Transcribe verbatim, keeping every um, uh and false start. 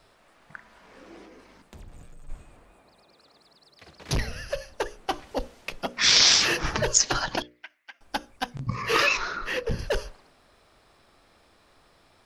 Oh, God. That's funny.